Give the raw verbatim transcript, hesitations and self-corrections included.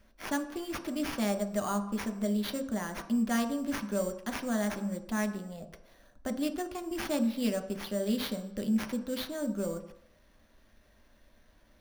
Something is to be said of the office of the leisure class in guiding this growth as well as in retarding it, but little can be said here of its relation to institutional growth.